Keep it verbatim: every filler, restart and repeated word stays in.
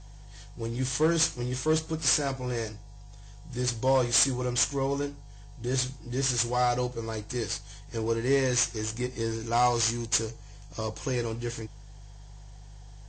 When you first when you first put the sample in, this ball, you see what I'm scrolling? This this is wide open like this, and what it is is get it allows you to uh, play it on different